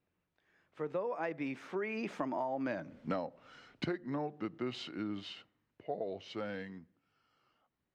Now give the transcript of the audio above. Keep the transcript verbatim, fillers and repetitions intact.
For though I be free from all men. Now, take note that this is Paul saying,